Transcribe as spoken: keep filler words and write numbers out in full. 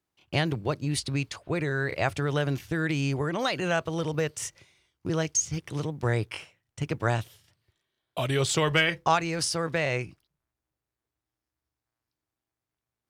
and what used to be Twitter after eleven thirty. We're going to lighten it up a little bit. We like to take a little break, take a breath. Audio sorbet? Audio sorbet.